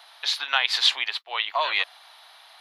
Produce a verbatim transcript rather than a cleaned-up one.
This is the nicest, sweetest boy you can Oh, ever. yeah.